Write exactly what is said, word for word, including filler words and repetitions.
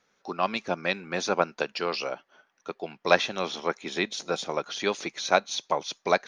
econòmicament més avantatjosa, que compleixen els requisits de selecció fixats pels plecs